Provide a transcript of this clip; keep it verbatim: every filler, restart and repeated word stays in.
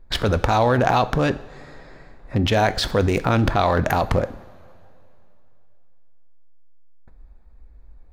for the powered output and jacks for the unpowered output.